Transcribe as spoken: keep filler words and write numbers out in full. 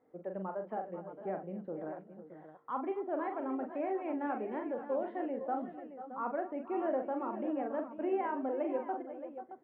விட்டது மதச்சார்பின்மைக்கு அப்படின்னு சொல்றாரு. அப்படின்னு சொன்னா இப்ப நம்ம கேள்வி என்ன அப்படின்னா, இந்த சோசியலிசம் அப்புறம் செக்யூலரிசம் அப்படிங்கறத ப்ரீஆம்பிள்ல எப்ப